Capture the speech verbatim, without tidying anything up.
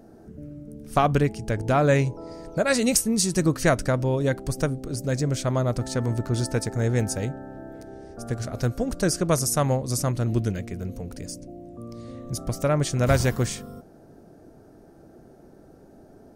fabryk i tak dalej. Na razie nie chcę niszczyć tego kwiatka, bo jak postawi, znajdziemy szamana, to chciałbym wykorzystać jak najwięcej z tego, a ten punkt to jest chyba za, samo, za sam ten budynek, jeden punkt jest. Więc postaramy się na razie jakoś